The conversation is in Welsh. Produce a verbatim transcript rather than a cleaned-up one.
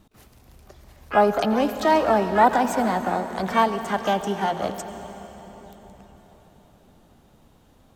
Roedd enghreifftiau o aelodau seneddol yn cael eu targedu hefyd.